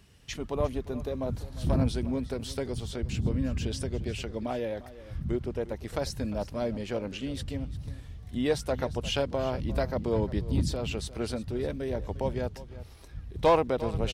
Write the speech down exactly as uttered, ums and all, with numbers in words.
Mieliśmy ponownie ten temat z panem Zygmuntem, z tego co sobie przypominam, trzydziestego pierwszego maja, jak był tutaj taki festyn nad Małym Jeziorem Żnińskim i jest taka potrzeba i taka była obietnica, że sprezentujemy jako powiat torbę